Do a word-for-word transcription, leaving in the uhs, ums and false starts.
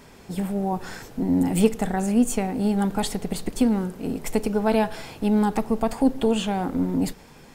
его вектор развития, и нам кажется, это перспективно. И, кстати говоря, именно такой подход тоже